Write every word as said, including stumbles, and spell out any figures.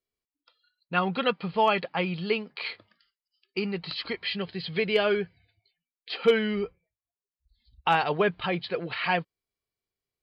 Now I'm going to provide a link in the description of this video to uh, a web page that will have